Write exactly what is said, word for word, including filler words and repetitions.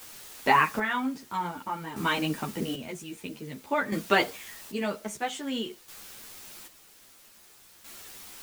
background uh, on that mining company as you think is important. But, you know, especially